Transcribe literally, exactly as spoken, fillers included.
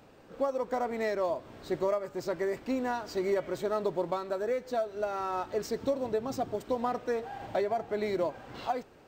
El cuadro carabinero se cobraba este saque de esquina, seguía presionando por banda derecha, la, el sector donde más apostó Marte a llevar peligro. Ahí